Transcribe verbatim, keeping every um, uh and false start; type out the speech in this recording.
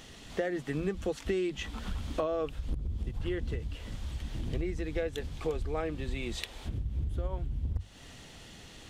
That is the nymphal stage of the deer tick. And these are the guys that cause Lyme disease. So,